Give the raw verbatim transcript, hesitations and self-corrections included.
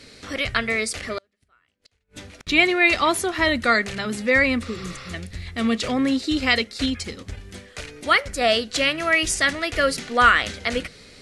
put it under his pillow to find. January also had a garden that was very important to him, and which only he had a key to. One day, January suddenly goes blind and becomes